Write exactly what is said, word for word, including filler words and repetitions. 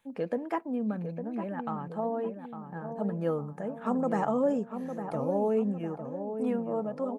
kiểu tính cách như mình, người ta có nghĩ là ờ thôi à, thôi mình nhường tí. Không đâu bà ơi, trời ơi nhiều nhiều người mà tôi không